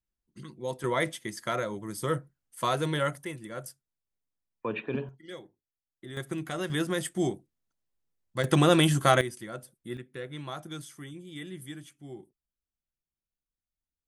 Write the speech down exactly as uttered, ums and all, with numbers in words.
Walter White, que é esse cara, o professor, faz é o melhor que tem, tá ligado? Pode crer. E, meu, ele vai ficando cada vez mais, tipo, vai tomando a mente do cara isso, tá ligado? E ele pega e mata o Gus Fring e ele vira, tipo,